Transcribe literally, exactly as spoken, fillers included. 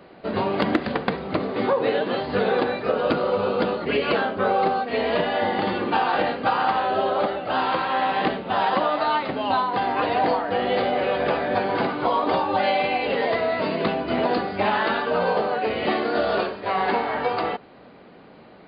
Will the circle be unbroken? By and by, Lord, by and by, oh, by and by, we'll there, home awaiting in the sky, Lord, in the sky.